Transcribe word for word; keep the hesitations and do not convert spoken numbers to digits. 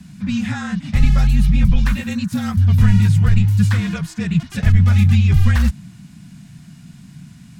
behind anybody who's being bullied at any time. A friend is ready to stand up steady. To everybody be a friend.